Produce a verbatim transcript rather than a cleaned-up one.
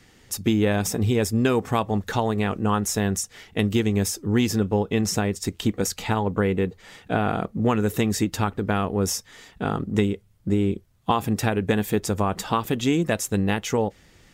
It's B S, and he has no problem calling out nonsense and giving us reasonable insights to keep us calibrated. Uh, one of the things he talked about was um, the the often touted benefits of autophagy. That's the natural